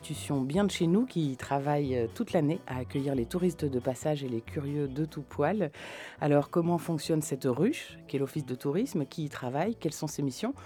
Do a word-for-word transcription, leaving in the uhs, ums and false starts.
institution bien de chez nous qui travaille toute l'année à accueillir les touristes de passage et les curieux de tout poil. Alors, comment fonctionne cette ruche qu'est l'Office de tourisme? Qui y travaille? Quelles sont ses missions?